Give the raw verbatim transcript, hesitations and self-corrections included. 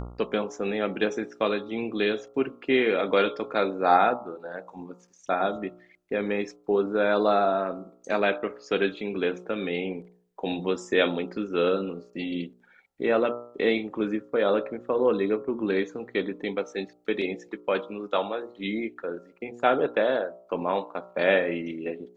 tô pensando em abrir essa escola de inglês porque agora eu tô casado, né? Como você sabe, e a minha esposa, ela, ela é professora de inglês também, como você há muitos anos, e, e ela, é, inclusive foi ela que me falou, liga pro Gleison, que ele tem bastante experiência, ele pode nos dar umas dicas, e quem sabe até tomar um café e a gente